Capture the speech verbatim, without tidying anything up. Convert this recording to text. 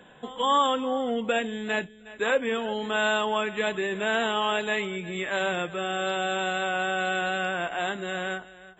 قالوا بل نتبع ما وجدنا عليه آباءنا